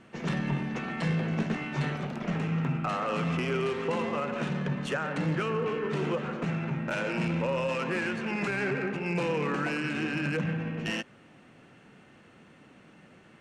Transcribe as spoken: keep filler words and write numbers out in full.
I'll kill for Django and for his memory.